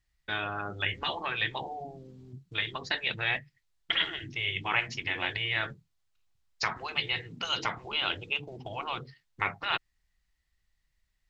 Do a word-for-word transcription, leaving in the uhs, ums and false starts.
ờ, lấy mẫu thôi, lấy mẫu lấy mẫu xét nghiệm thôi ấy. Thì bọn anh chỉ việc là đi ờ, chọc mũi bệnh nhân, tức là chọc mũi ở những cái khu phố thôi, mà tức là